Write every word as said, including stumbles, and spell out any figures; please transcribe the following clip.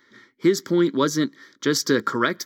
His point wasn't just to correct